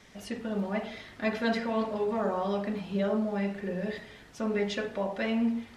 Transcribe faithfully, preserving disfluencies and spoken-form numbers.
Super mooi. En ik vind gewoon overal ook een heel mooie kleur. Zo'n beetje popping.